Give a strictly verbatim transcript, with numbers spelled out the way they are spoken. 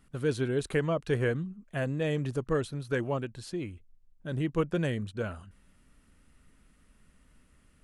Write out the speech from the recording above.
The visitors came up to him and named the persons they wanted to see, and he put the names down.